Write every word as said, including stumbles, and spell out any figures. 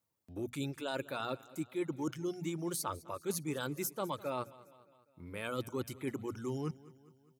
Booking क्लार्काक ticket बदलून दी म्हूण सांगपाकच भिरांत दिसता म्हाका. मेळत गो तिकेट बदलून?